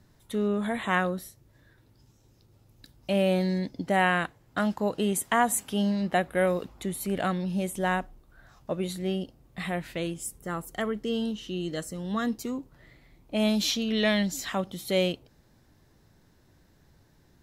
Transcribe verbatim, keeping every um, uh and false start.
to her house, and the uncle is asking the girl to sit on his lap. Obviously, her face tells everything. She doesn't want to, and she learns how to say